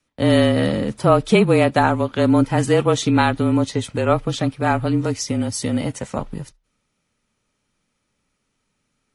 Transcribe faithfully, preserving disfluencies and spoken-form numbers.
تا کی باید در واقع منتظر باشیم مردم ما چشم به راه باشن که به هر حال این واکسیناسیون اتفاق بیفته؟